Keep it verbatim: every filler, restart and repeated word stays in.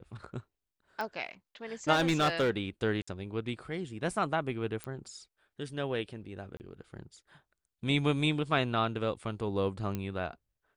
Okay, twenty-seven. No, I mean not thirty. thirty something would be crazy. That's not that big of a difference. There's no way it can be that big of a difference. Me with me with my non-developed frontal lobe telling you that